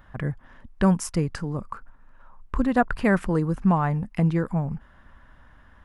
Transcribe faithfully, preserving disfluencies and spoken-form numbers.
Don't stay to look. Put it up carefully with mine and your own.